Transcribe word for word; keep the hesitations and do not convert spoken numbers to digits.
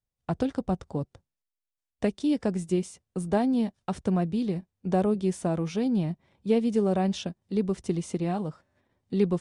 а только под код. Такие, как здесь, здания, автомобили, дороги и сооружения я видела раньше либо в телесериалах, либо